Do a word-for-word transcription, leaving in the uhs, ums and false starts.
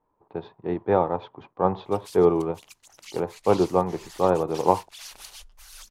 jäi pearaskus prantslaste õlule, kellest paljud langesid laevade lahkumisel.